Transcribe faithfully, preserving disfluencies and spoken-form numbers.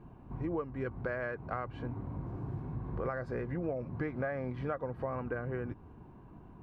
he wouldn't be a bad option. But like I said, if you want big names, you're not going to find them down here in the